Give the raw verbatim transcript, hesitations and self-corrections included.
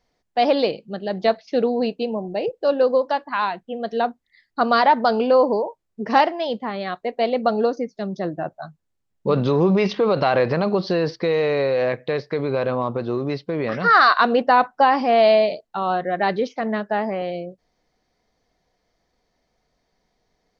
पहले मतलब जब शुरू हुई थी मुंबई, तो लोगों का था कि मतलब हमारा बंगलो हो। घर नहीं था यहाँ पे, पहले बंगलो सिस्टम चलता था। वो जुहू बीच पे बता रहे थे ना कुछ इसके एक्टर्स के भी घर है वहां पे, जुहू बीच पे भी है ना। हाँ, अमिताभ का है और राजेश खन्ना का है।